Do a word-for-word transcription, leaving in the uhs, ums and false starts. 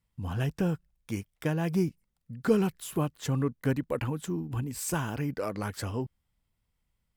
मलाई त केकका लागि गलत स्वाद छनोट गरिपठाउँछु भनी साह्रै डर लाग्छ हौ।